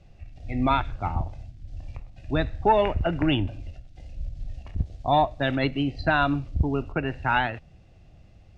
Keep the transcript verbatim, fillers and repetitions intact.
in Moscow with full agreement. Or there may be some who will criticize